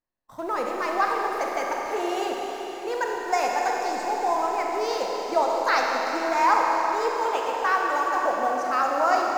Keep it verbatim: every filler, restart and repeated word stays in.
เขาหน่อยได้ไหมว่าให้มันเสร็จเสร็จสักทีนี่มันเลทมาตั้งกี่ชั่วโมงแล้วเนี่ยพี่โยต้องจ่ายกี่คิวแล้วนี่พวกเด็กเอ็กซ์ต้ามาร้องแต่หกโมงเช้าเลย